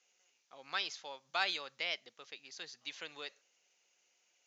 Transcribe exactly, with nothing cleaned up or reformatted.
oh mine is for buy your dad the perfect gift so it's a different word